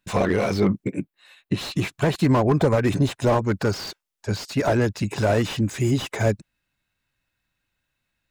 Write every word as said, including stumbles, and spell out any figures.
Frage. Also ich, ich breche die mal runter, weil ich nicht glaube, dass, dass die alle die gleichen Fähigkeiten